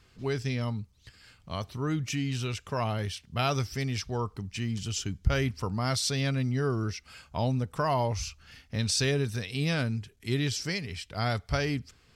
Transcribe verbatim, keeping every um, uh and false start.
with him uh, through Jesus Christ, by the finished work of Jesus, who paid for my sin and yours on the cross and said at the end, it is finished. I have paid